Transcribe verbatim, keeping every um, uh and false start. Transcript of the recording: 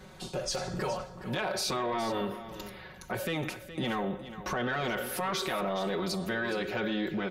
But sorry, go on. Yeah, so um, I think, you know, primarily when I first got on, it was very like heavy with